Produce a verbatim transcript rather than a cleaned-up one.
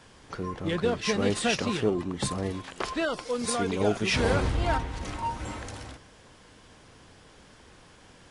Danke, danke. Ich weiß, ich darf hier oben nicht sein. Deswegen laufe ich schon.